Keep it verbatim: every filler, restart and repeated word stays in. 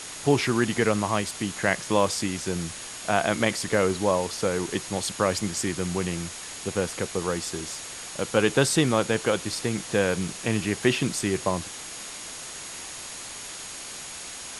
Porsche really good on the high-speed tracks last season uh, at Mexico as well, so it's not surprising to see them winning the first couple of races. Uh, but it does seem like they've got a distinct um, energy efficiency advantage